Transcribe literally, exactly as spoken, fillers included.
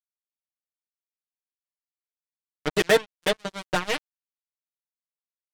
Même, même dans notre carrière,